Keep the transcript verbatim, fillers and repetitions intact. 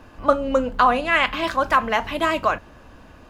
มึงมึงเอาง่ายๆให้เขาจำแรปให้ได้ก่อน